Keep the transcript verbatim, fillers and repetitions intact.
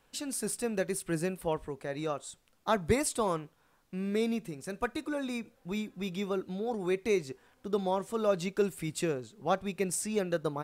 system that is present for prokaryotes are based on many things, and particularly we we give a more weightage to the morphological features, what we can see under the